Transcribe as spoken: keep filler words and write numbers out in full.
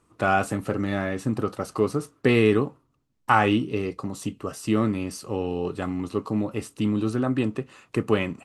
otras enfermedades, entre otras cosas, pero hay eh, como situaciones o llamémoslo como estímulos del ambiente que pueden